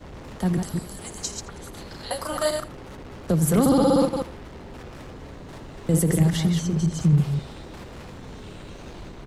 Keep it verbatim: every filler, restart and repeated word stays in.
Тогда то взрослым, разыгравшимся детьми.